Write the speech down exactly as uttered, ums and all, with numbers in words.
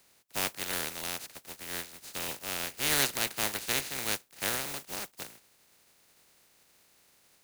popular in the last couple of years. And so uh, here is my conversation with Tara McLaughlin.